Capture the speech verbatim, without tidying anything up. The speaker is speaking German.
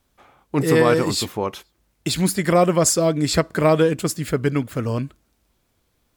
und so weiter äh, ich, und so fort. Ich muss dir gerade was sagen. Ich habe gerade etwas die Verbindung verloren.